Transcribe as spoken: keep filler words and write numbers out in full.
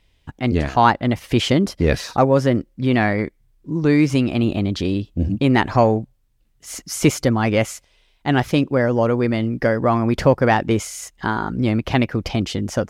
and yeah. tight and efficient. Yes. I wasn't, you know, losing any energy mm-hmm. in that whole s- system, I guess. And I think where a lot of women go wrong, and we talk about this, um, you know, mechanical tension. So